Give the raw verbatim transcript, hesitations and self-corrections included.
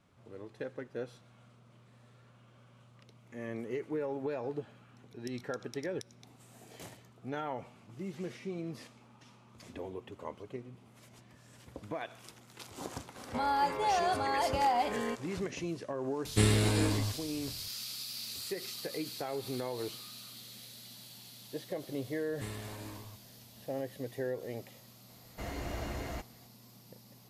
a little tip like this, and it will weld the carpet together. Now, these machines don't look too complicated, but uh, these machines are worth between six to eight thousand dollars. This company here, Sonix Material Incorporated.